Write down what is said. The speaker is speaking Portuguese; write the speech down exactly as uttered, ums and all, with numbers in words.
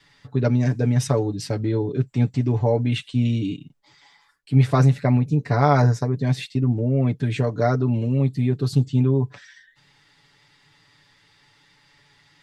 cuidar da minha, da minha saúde, sabe? Eu, eu tenho tido hobbies que, que me fazem ficar muito em casa, sabe? Eu tenho assistido muito, jogado muito, e eu tô sentindo